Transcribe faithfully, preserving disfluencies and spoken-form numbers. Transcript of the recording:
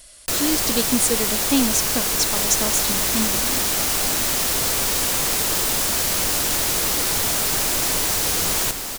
He used to be considered a famous cook as far as Helston Finley went.